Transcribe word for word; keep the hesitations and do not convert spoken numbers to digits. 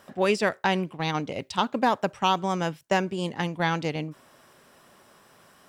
boys are ungrounded. Talk about the problem of them being ungrounded and